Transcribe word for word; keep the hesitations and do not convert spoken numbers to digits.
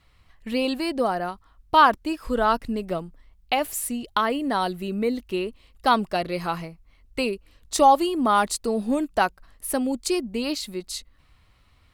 railway ਦੁਆਰਾ ਭਾਰਤੀ ਖ਼ੁਰਾਕ ਨਿਗਮ ਐੱਫ਼ ਸੀ ਆਈ ਨਾਲ ਵੀ ਮਿਲ ਕੇ ਕੰਮ ਕਰ ਰਿਹਾ ਹੈ ਤੇ ਚੌਵੀ ਮਾਰਚ ਤੋਂ ਹੁਣ ਤੱਕ ਸਮੁੱਚੇ ਦੇਸ਼ ਵਿੱਚ